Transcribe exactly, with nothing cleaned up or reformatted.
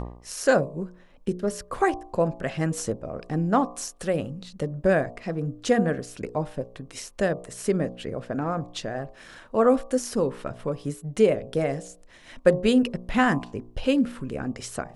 So, it was quite comprehensible and not strange that Burke, having generously offered to disturb the symmetry of an armchair or of the sofa for his dear guest, but being apparently painfully undecisive,